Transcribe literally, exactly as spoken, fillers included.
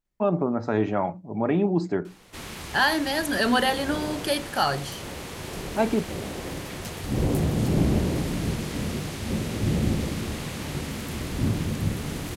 Quanto nessa região? Eu morei em Worcester. Ah, é mesmo? Eu morei ali no Cape Cod. Aqui.